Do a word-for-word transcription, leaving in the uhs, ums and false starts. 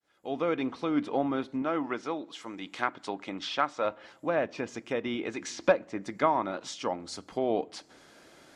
although it includes almost no results from the capital Kinshasa, where Tshisekedi is expected to garner strong support.